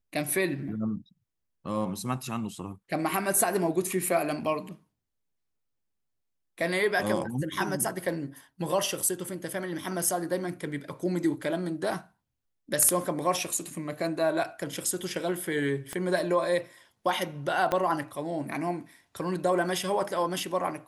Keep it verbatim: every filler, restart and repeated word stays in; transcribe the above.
كان فيلم. لا. اه ما سمعتش عنه الصراحه. كان محمد سعد موجود فيه فعلا برضه. كان ايه بقى، كان اه بس محمد ممكن. سعد كان مغار شخصيته في، انت فاهم ان محمد سعد دايما كان بيبقى كوميدي والكلام من ده. بس هو كان مغار شخصيته في المكان ده، لا كان شخصيته شغال في الفيلم ده اللي هو ايه، واحد بقى بره عن القانون، يعني هم قانون الدولة ماشي، هو تلاقيه هو ماشي بره عن